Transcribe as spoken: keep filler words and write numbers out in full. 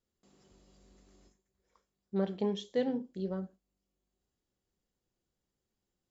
моргенштерн пиво